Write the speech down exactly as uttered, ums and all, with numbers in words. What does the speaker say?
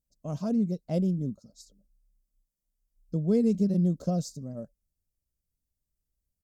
or how do you get any new customer? The way to get a new customer